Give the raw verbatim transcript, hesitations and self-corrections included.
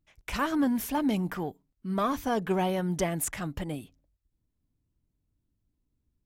Carmen Flamenco, Martha Graham Dance Company.